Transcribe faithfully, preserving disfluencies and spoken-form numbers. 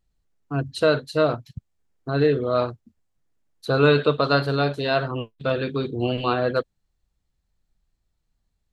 अच्छा अच्छा। अरे वाह। चलो ये तो पता चला कि यार हम पहले कोई घूम आया था।